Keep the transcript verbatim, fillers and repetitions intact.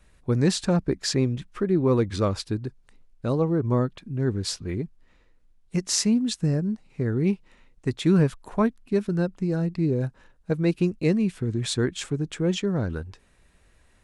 When this topic seemed pretty well exhausted, Ella remarked nervously, "It seems then, Harry, that you have quite given up the idea of making any further search for the treasure island."